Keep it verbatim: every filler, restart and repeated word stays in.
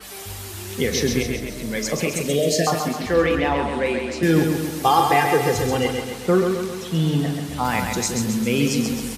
Here should be an interesting race. Okay, so the Low South Security now grade two. Bob Baffert has won it thirteen times. Just an amazing